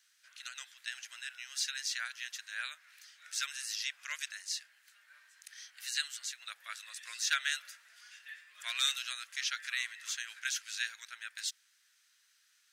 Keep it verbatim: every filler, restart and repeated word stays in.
que nós não podemos de maneira nenhuma silenciar diante dela, precisamos exigir providência. E fizemos uma segunda parte do nosso pronunciamento, falando de uma queixa-crime do senhor Prisco Bezerra contra a minha pessoa.